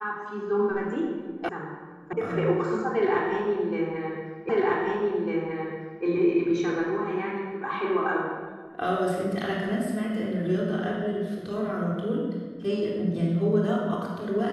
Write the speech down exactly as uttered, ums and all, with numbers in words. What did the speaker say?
في الزومبا دي سنة فتفرق، وخصوصا الأغاني اللي الأغاني اللي, اللي, اللي بيشغلوها يعني بتبقى حلوة قوي. اه بس انت، انا كمان سمعت ان الرياضة قبل الفطار على طول هي، يعني هو ده اكتر وقت